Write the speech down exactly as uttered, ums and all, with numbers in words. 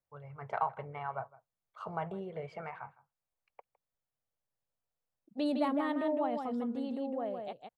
ดูเลย มันจะออกเป็นแนวแบบคอเมดีเลยใช่ไหมคะ? มีดราม่าด้วย คอเมดีด้วย แอก